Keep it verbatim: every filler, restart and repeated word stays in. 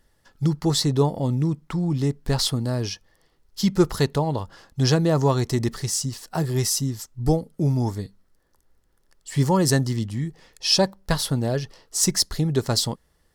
Nous possédons en nous tous les personnages. Qui peut prétendre ne jamais avoir été dépressif, agressif, bon ou mauvais? Suivant les individus, chaque personnage s'exprime de façon